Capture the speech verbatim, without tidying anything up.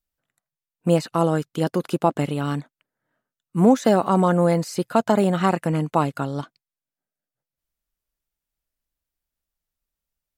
Mies aloitti ja tutki paperiaan. Museoamanuenssi Katariina Härkönen paikalla.